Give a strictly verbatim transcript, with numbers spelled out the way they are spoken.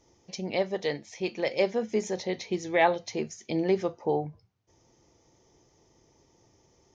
evidence Hitler ever visited his relatives in Liverpool.